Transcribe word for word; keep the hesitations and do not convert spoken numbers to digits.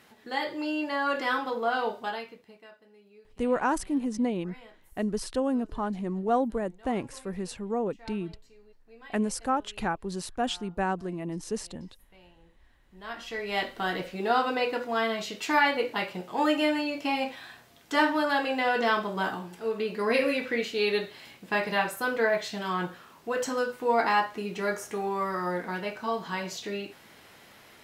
Let me know down below what I could pick up in the U K. They were asking his name and bestowing upon him well-bred thanks for his heroic deed. And the Scotch cap was especially babbling and insistent. Not sure yet, but if you know of a makeup line I should try that I can only get in the U K, definitely let me know down below. It would be greatly appreciated if I could have some direction on what to look for at the drugstore, or are they called high street?